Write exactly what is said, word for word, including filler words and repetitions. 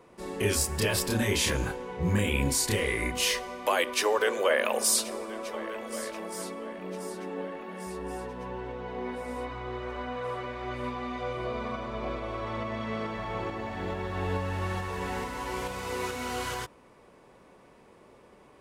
is Destination Main Stage by Jordan Wales.